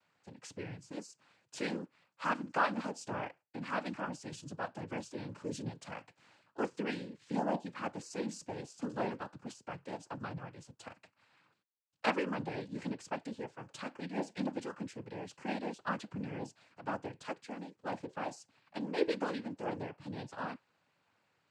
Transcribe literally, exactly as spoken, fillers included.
and experiences. Two, having gotten a head start and having conversations about diversity and inclusion in tech. Or three, feel like you've had the safe space to learn about the perspectives of minorities in tech. Every Monday, you can expect to hear from tech leaders, individual contributors, creators, entrepreneurs about their tech journey, life advice, and maybe they'll even throw in their opinions on